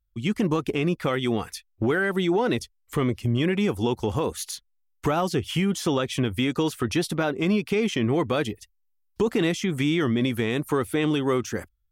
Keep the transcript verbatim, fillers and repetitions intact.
You can book any car you want, wherever you want it, from a community of local hosts. Browse a huge selection of vehicles for just about any occasion or budget. Book an S U V or minivan for a family road trip,